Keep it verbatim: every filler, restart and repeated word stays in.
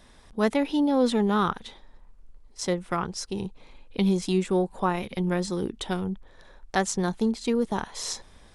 "Whether he knows or not," said Vronsky, in his usual quiet and resolute tone, "that's nothing to do with us.